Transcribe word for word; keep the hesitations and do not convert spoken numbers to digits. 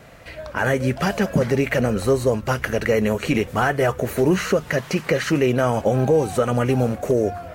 anajipata kuadhirika na mzozo wa mpaka katika eneo hili baada ya kufurushwa katika shule inayoongozwa na mwalimu mkuu